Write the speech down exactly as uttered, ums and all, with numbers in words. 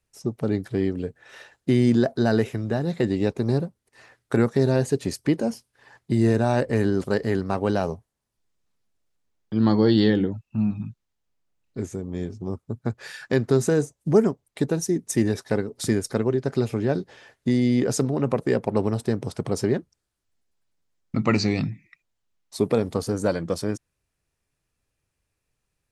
Súper increíble. Y la, la legendaria que llegué a tener, creo que era ese Chispitas y era el, re- el mago helado, El mago de hielo. Ujú. ese mismo. Entonces, bueno, ¿qué tal si, si descargo, si descargo ahorita Clash Royale y hacemos una partida por los buenos tiempos? ¿Te parece bien? Me parece bien. Súper, entonces dale, entonces